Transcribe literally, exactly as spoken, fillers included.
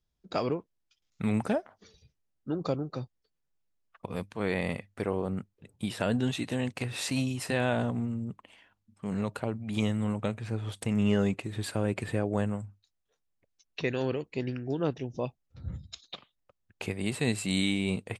cabrón. ¿Nunca? Nunca, nunca. Joder, pues, pero, ¿y sabes de un sitio en el que sí sea un, un local bien, un local que sea sostenido y que se sabe que sea bueno? Que no, bro, que ninguna ha triunfado. ¿Qué dices? Y es